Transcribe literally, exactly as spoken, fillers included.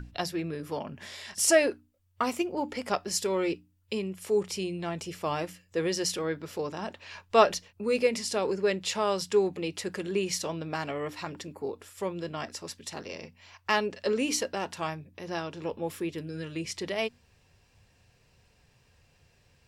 as we move on. So I think we'll pick up the story in fourteen ninety-five. There is a story before that, but we're going to start with when Charles Daubeny took a lease on the manor of Hampton Court from the Knights Hospitalier. And a lease at that time allowed a lot more freedom than a lease today.